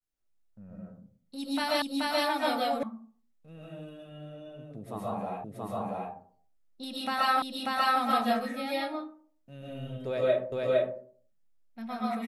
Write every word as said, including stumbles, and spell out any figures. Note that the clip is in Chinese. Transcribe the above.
嗯，一般一般放在卧，嗯，不放在，不放在。一般一般放在卫生间吗？嗯，对对。那放什